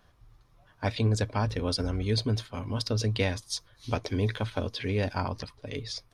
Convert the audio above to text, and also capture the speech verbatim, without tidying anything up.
I think the party was an amusement for most of the guests, but Mika felt really out of place.